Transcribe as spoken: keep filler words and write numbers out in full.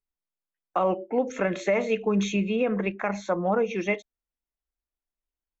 Al club francès hi coincidí amb Ricard Zamora i Josep